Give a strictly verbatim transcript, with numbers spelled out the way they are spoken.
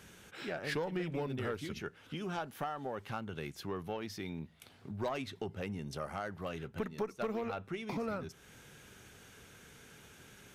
Yeah, show me one person. Future. You had far more candidates who were voicing right opinions or hard right opinions but, but, but than we had previously. Hold on.